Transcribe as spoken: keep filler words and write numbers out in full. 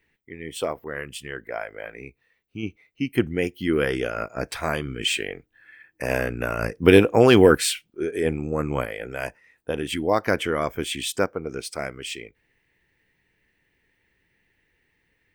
your new software engineer guy, man. He he he could make you a uh, a time machine, and uh, but it only works in one way, and that that is you walk out your office, you step into this time machine.